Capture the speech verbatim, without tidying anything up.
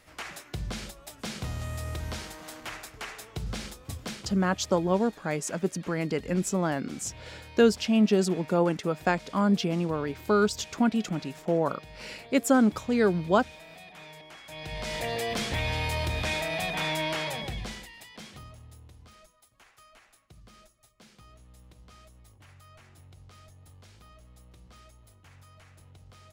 to match the lower price of its branded insulins. Those changes will go into effect on January first, twenty twenty-four. It's unclear what